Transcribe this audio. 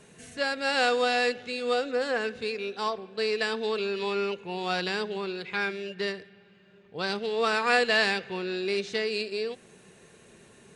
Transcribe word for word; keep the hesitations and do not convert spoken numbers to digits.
السماوات وما في الأرض له الملك وله الحمد وهو على كل شيء